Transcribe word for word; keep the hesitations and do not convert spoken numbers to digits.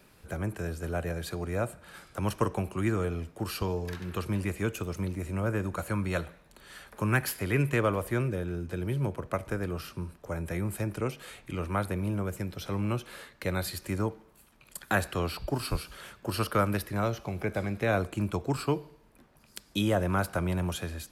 Desde el área de seguridad damos por concluido el curso dos mil dieciocho dos mil diecinueve de Educación Vial, con una excelente evaluación del, del mismo por parte de los cuarenta y un centros y los más de mil novecientos alumnos que han asistido a estos cursos, cursos que van destinados concretamente al quinto curso, y además también hemos